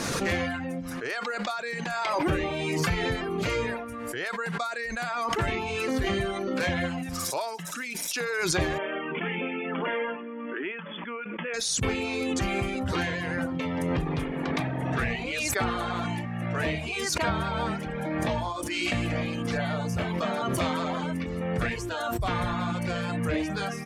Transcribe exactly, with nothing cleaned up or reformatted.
Everybody now praise him here. Everybody now praise him there. All creatures everywhere, his goodness we declare. Praise God, praise God, all the angels above. Praise the Father, praise the